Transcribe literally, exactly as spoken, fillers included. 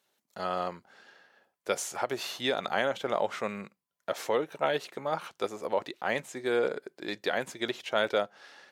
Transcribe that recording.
Ähm, das habe ich hier an einer Stelle auch schon erfolgreich gemacht. Das ist aber auch die einzige, die einzige Lichtschalter,